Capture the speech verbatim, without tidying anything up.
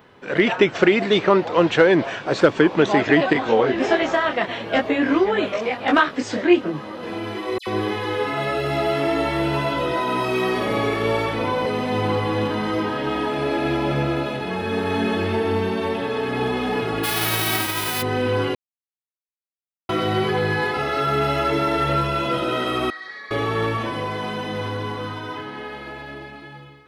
Richtig friedlich und, und schön. Also da fühlt man sich richtig wohl. Wie soll ich sagen? Er beruhigt, er macht mich zufrieden.